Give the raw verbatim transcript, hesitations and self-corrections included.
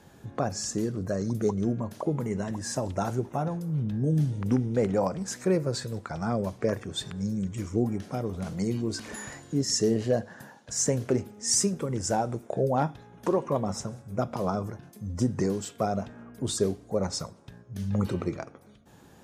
parceiro da I B N U, uma comunidade saudável para um mundo melhor. Inscreva-se no canal, aperte o sininho, divulgue para os amigos e seja sempre sintonizado com a proclamação da palavra de Deus para o seu coração. Muito obrigado.